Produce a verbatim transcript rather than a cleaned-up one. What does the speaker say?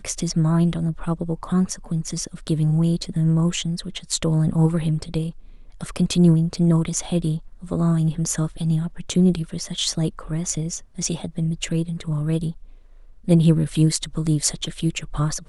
fixed his mind on the probable consequences of giving way to the emotions which had stolen over him today, of continuing to notice Hetty, of allowing himself any opportunity for such slight caresses as he had been betrayed into already. Then he refused to believe such a future possible.